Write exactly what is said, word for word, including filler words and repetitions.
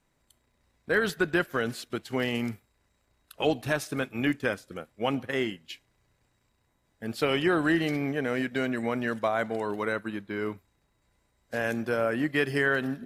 There's the difference between Old Testament and New Testament, one page. And so you're reading, you know, you're doing your one-year Bible or whatever you do, and uh, you get here and